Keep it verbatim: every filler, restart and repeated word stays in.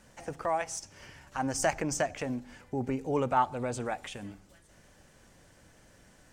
death of Christ, and the second section will be all about the resurrection.